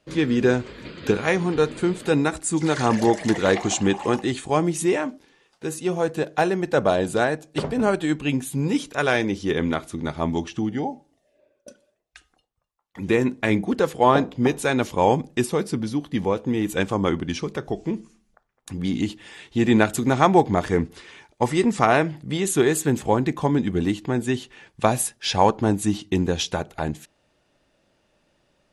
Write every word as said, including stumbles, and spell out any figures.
Wir wieder dreihundertfünfter Nachtzug nach Hamburg mit Reiko Schmidt und ich freue mich sehr, dass ihr heute alle mit dabei seid. Ich bin heute übrigens nicht alleine hier im Nachtzug nach Hamburg Studio, denn ein guter Freund mit seiner Frau ist heute zu Besuch. Die wollten mir jetzt einfach mal über die Schulter gucken, wie ich hier den Nachtzug nach Hamburg mache. Auf jeden Fall, wie es so ist, wenn Freunde kommen, überlegt man sich, was schaut man sich in der Stadt an.